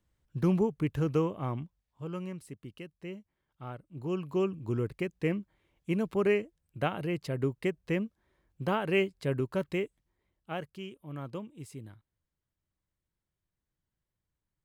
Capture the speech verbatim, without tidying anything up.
ᱰᱩᱸᱵᱩᱜ ᱯᱤᱴᱷᱟᱹ ᱫᱚ ᱟᱢ ᱦᱚᱞᱚᱝ ᱮᱢ ᱥᱤᱯᱤ ᱠᱮᱫ ᱛᱮ ᱟᱨ ᱜᱳᱞ ᱜᱳᱞ ᱜᱩᱞᱟᱹᱴ ᱠᱮᱫ ᱛᱮᱢ ᱤᱱᱟᱹᱯᱚᱨᱮ ᱫᱟᱜ ᱨᱮ ᱪᱟᱰᱚ ᱠᱮᱫ ᱛᱮᱢ ᱫᱟᱜ ᱨᱮ ᱪᱟᱰᱚ ᱠᱟᱛᱮᱜ ᱟᱨᱠᱤ ᱚᱱᱟ ᱫᱚᱢ ᱤᱥᱤᱱᱟ ᱾